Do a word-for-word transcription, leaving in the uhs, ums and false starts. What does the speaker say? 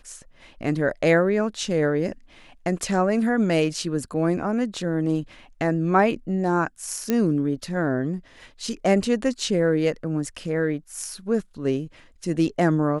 ox and her aerial chariot, and telling her maid she was going on a journey and might not soon return, she entered the chariot and was carried swiftly to the emerald